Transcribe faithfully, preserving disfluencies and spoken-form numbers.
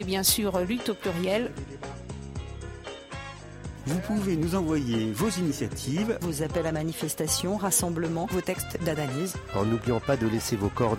Bien sûr, lutte au pluriel. Vous pouvez nous envoyer vos initiatives, vos appels à manifestation, rassemblements, vos textes d'analyse. En n'oubliant pas de laisser vos coordonnées.